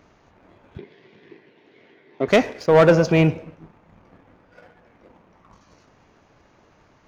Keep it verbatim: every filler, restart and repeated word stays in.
Okay, so what does this mean?